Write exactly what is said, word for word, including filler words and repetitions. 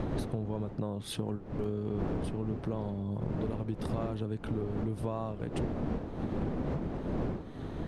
Ce qu'on voit maintenant sur le, sur le plan de l'arbitrage avec le, le V A R et tout.